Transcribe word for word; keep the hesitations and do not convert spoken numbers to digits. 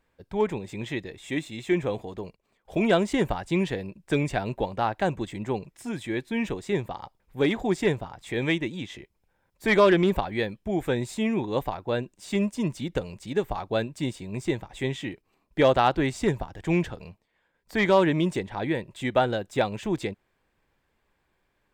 多种形式的学习宣传活动，弘扬宪法精神，增强广大干部群众自觉遵守宪法、维护宪法权威的意识。最高人民法院部分新入额法官、新晋级等级的法官进行宪法宣誓，表达对宪法的忠诚。最高人民检察院举办了讲述检